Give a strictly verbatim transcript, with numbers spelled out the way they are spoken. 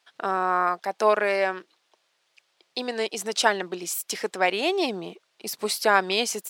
а, которые именно изначально были стихотворениями, и спустя месяц,